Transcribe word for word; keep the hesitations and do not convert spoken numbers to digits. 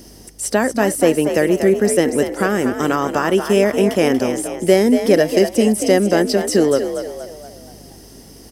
Start by saving thirty-three percent with Prime on all body care and candles. Then get a fifteen stem bunch of tulip.